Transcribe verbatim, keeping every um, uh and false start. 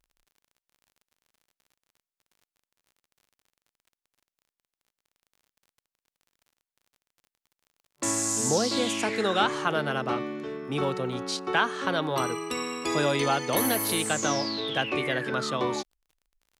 燃えて咲くのが花ならば、見事に散った花もある。今宵はどんな散り方を歌っていただきましょう。